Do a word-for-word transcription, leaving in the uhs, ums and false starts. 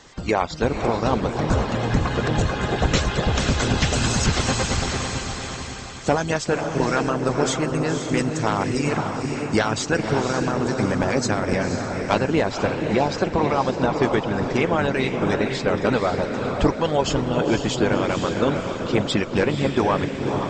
Yaşlar programması. Salam yaşlar, programmamda hoş geldiniz. Ben Tahir. Yaşlar programmamızı dinlemeye çağırıyorum. Kadirli yaşlar, yaşlar programmasına söhbetimizin temaları mügedekçilerden ibaret. Türkmen oşunluğa ötüşlerin aramından kemçiliklerin hem devam ettiği.